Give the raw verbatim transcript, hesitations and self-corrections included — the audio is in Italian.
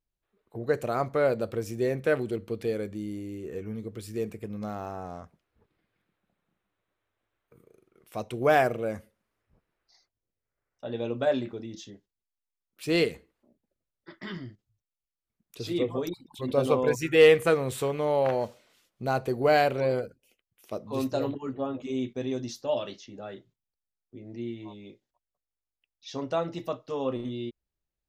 Comunque Trump da presidente ha avuto il potere di... è l'unico presidente che non ha fatto guerre. A livello bellico, dici? Sì. Cioè, Sì, sotto, poi sotto la sua contano, presidenza non sono nate con- guerre. fa- contano distrutta- molto anche i periodi storici, dai. Quindi ci sono tanti fattori